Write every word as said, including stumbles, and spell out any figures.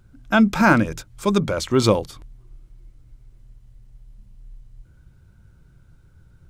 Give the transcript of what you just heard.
and pan it for the best result.